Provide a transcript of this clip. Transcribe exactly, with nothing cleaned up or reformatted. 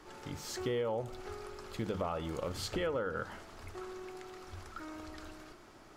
the scale to the value of scalar.